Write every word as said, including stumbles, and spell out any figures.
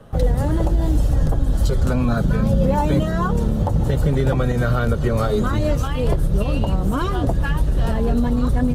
Check lang natin. Think, think hindi naman hinahanap yung I D. Mayas, no, naman. Kaya manin kami